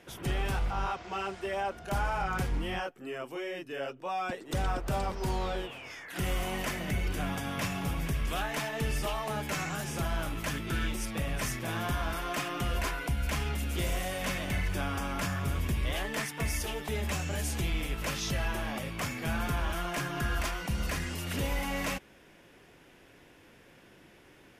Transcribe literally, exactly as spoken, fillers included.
Обман, детка, нет, не выйдет бой, я домой. Детка, твоя из золота, а замки из песка. Детка, я не спасу тебя, прости, прощай, пока.